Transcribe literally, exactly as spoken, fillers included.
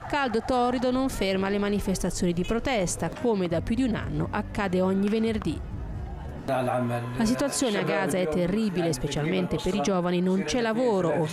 Caldo torrido non ferma le manifestazioni di protesta, come da più di un anno accade ogni venerdì. La situazione a Gaza è terribile, specialmente per i giovani, non c'è lavoro o